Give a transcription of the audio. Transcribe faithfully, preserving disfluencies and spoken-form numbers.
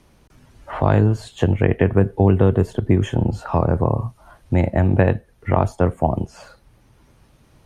Files generated with older distributions, however, may embed raster fonts.